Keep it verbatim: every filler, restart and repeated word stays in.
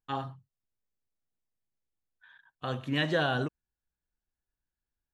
Ah, ah, gini aja, lu